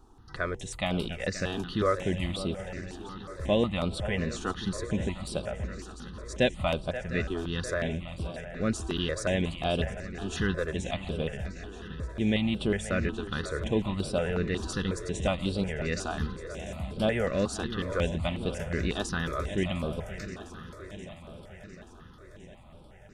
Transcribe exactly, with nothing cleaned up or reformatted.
Camera to scan the S I M Q R code you received. Follow the on-screen instructions to complete the setup. Step five. Activate your E S I M. Once the E S I M is added, ensure that it is activated. You may need to restart your device or toggle the cellular data settings to start using your E S I M. Now you are all set to enjoy the benefits of your E S I M on Freedom Mobile.